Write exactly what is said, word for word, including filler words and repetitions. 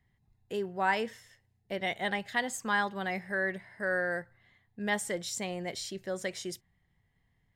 a wife, and I, and I kind of smiled when I heard her message saying that she feels like she's